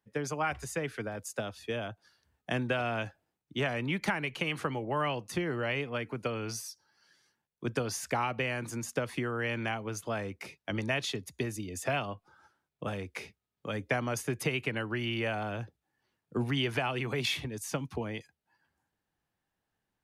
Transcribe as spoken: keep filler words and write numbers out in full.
There's a lot to say for that stuff. Yeah. And uh, yeah, and you kind of came from a world too, right? Like with those with those ska bands and stuff you were in, that was like, I mean, that shit's busy as hell. Like, like that must have taken a re uh, a reevaluation at some point.